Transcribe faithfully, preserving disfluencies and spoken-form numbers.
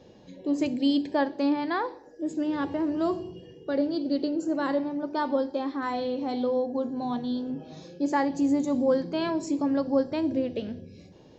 तो उसे ग्रीट करते हैं ना, जिसमें यहाँ पे हम लोग पढ़ेंगे ग्रीटिंग्स के बारे में। हम लोग क्या बोलते हैं, हाय, हेलो, गुड मॉर्निंग, ये सारी चीज़ें जो बोलते हैं उसी को हम लोग बोलते हैं ग्रीटिंग।